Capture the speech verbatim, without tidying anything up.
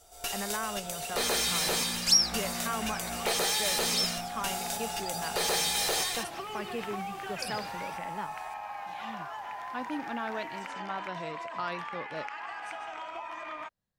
and allowing yourself that time. You know, how much the time it gives you in that moment, just by giving yourself a little bit of love. Yeah. I think when I went into motherhood, I thought that